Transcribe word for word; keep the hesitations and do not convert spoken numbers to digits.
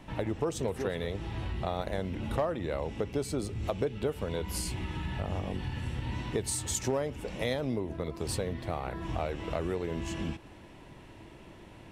I do personal training uh, and cardio, but this is a bit different. It's um, it's strength and movement at the same time. I, I really enjoy